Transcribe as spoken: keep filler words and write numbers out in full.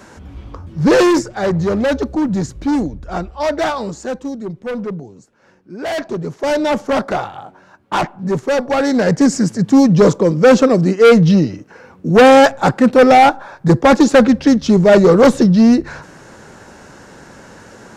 This ideological dispute and other unsettled imponderables led to the final fracas at the February nineteen sixty-two Jos Convention of the A G, where Akintola, the party secretary Chief Ayo Rosiji,